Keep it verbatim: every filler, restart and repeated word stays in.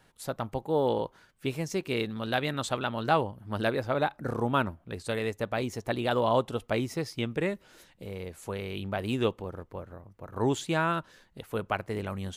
O sea, tampoco... Fíjense que en Moldavia no se habla moldavo, en Moldavia se habla rumano. La historia de este país está ligado a otros países siempre. Eh, fue invadido por, por, por Rusia, eh, fue parte de la Unión